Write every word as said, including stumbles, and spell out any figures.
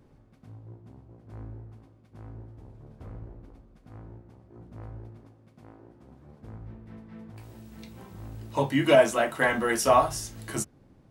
Hope you guys like cranberry sauce, 'cause